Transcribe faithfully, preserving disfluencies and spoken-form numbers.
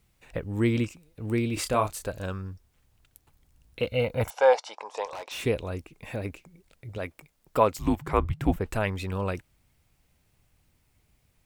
it really, really starts to um. It, it, at first, you can think like shit, like like like God's love can't be tough at times, you know, like.